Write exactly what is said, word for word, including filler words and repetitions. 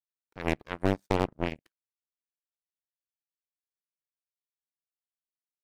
paid every third week.